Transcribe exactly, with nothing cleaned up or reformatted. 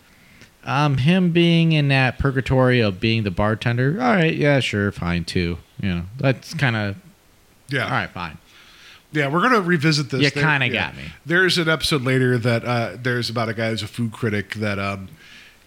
Um, him being in that purgatory of being the bartender. All right, yeah, sure, fine too. You know, that's kind of yeah. All right, fine. Yeah, we're gonna revisit this. You kind of yeah. got me. There's an episode later that uh, there's about a guy who's a food critic that um,